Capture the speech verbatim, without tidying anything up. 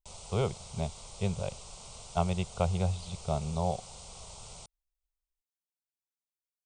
土曜日ですね。現在アメリカ東時間の